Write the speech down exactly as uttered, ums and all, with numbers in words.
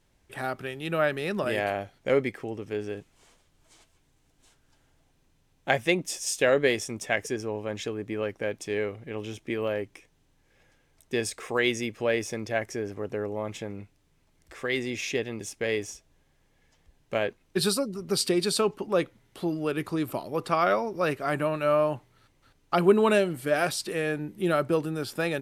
happening. You know what I mean? Like, yeah, that would be cool to visit. I think Starbase in Texas will eventually be like that too. It'll just be like this crazy place in Texas where they're launching crazy shit into space. But it's just like the stage is so like politically volatile. Like, I don't know. I wouldn't want to invest in, you know, building this thing and